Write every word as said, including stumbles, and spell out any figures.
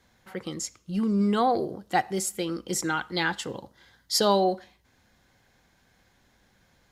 Africans, you know that this thing is not natural. So